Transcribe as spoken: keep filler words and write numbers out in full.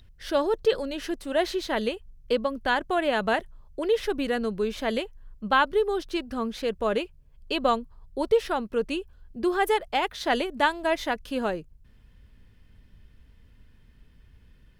শহরটি ঊনিশশো চুরাশি সালে এবং তারপরে আবার ঊনিশশো বিরানব্বই সালে বাবরি মসজিদ ধ্বংসের পরে এবং অতি সম্প্রতি দুহাজার এক সালে দাঙ্গার সাক্ষী হয়।